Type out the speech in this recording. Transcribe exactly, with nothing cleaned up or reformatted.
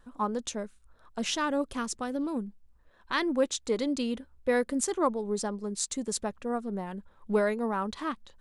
on the turf a shadow cast by the moon, and which did indeed bear considerable resemblance to the spectre of a man wearing a round hat,